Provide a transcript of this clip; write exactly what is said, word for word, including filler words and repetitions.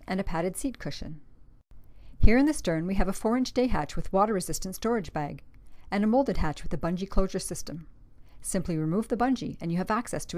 and a padded seat cushion. Here in the stern we have a four inch day hatch with water-resistant storage bag, and a molded hatch with a bungee closure system. Simply remove the bungee and you have access to